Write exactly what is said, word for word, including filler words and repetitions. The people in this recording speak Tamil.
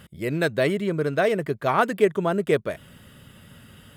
என்ன தைரியம் இருந்தா எனக்கு காது கேட்குமான்னு கேப்ப?